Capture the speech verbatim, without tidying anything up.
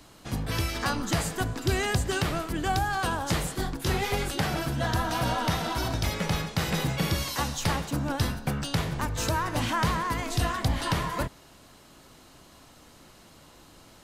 I'm just a prisoner of love. Just a prisoner of love. I tried to run, I tried to hide.